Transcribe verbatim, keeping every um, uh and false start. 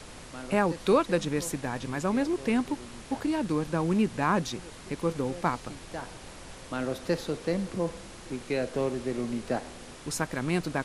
É autor da diversidade, mas, ao mesmo tempo, o criador da unidade, recordou o Papa. Mas, ao mesmo tempo, o criador da unidade. O sacramento da